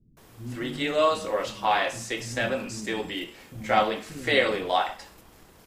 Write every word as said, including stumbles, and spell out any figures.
three kilos or as high as six, seven and still be traveling fairly light.